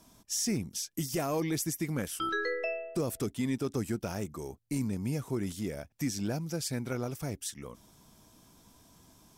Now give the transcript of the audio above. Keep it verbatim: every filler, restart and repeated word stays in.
Sims, για όλες τις στιγμές σου. Το αυτοκίνητο Toyota Aygo είναι μια χορηγία της Lambda Central Α Ε.